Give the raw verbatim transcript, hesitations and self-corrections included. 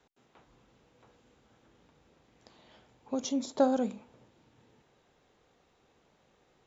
очень старый